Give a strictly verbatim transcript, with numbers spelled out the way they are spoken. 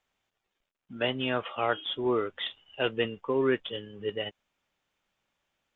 Many of Hart's works have been co-written with Anderson.